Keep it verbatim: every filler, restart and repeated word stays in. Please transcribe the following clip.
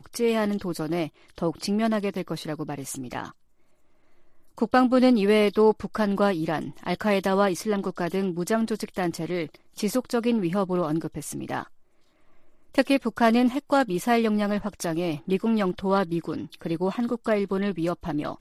억제해야 하는 도전에 더욱 직면하게 될 것이라고 말했습니다. 국방부는 이외에도 북한과 이란, 알카에다와 이슬람국가 등 무장조직단체를 지속적인 위협으로 언급했습니다. 특히 북한은 핵과 미사일 역량을 확장해 미국 영토와 미군 그리고 한국과 일본을 위협하며